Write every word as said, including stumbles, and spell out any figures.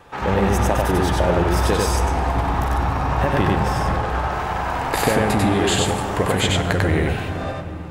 I mean, it's tough to describe it. It's just happiness. thirty years of professional career.